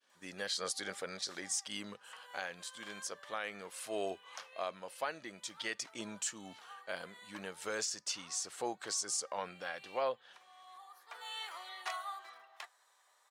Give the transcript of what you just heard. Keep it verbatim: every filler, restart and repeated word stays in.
the National Student Financial Aid Scheme, and students applying for um, funding to get into um, universities. The focus is on that. Well,